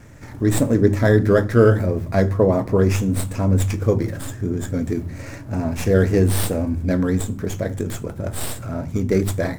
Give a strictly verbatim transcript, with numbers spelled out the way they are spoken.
Recently retired Director of iPro Operations, Thomas Jacobius, who is going to uh, share his um, memories and perspectives with us. Uh, he dates back